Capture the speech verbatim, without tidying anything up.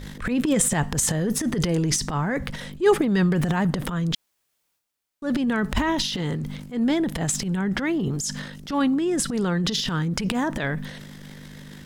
previous episodes of the Daily Spark, you'll remember that I've defined living our passion and manifesting our dreams. Join me as we learn to shine together.